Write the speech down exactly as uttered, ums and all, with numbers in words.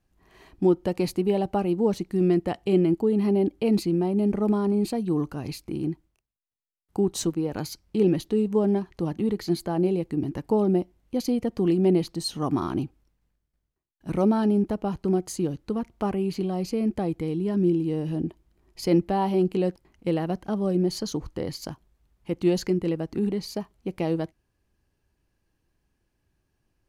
Mutta kesti vielä pari vuosikymmentä ennen kuin hänen ensimmäinen romaaninsa julkaistiin. Kutsuvieras ilmestyi vuonna tuhatyhdeksänsataaneljäkymmentäkolme ja siitä tuli menestysromaani. Romaanin tapahtumat sijoittuvat pariisilaiseen taiteilijamiljööhön. Sen päähenkilöt elävät avoimessa suhteessa. He työskentelevät yhdessä ja käyvät